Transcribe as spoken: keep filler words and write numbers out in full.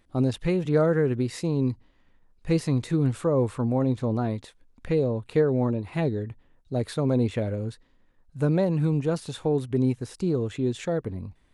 On this paved yard are to be seen, pacing to and fro from morning till night, pale, careworn, and haggard, like so many shadows, the men whom justice holds beneath the steel she is sharpening.